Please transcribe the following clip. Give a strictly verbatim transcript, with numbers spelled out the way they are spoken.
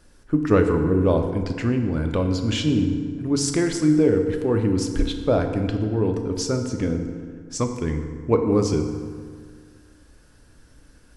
Hoopdriver rode off into dreamland on his machine and was scarcely there before he was pitched back into the world of sense again. Something, what was it?